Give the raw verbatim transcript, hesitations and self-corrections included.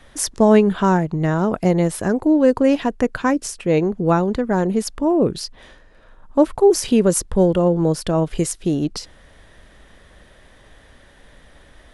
It's blowing hard now, and as Uncle Wiggily had the kite string wound around his paws. Of course he was pulled almost off his feet.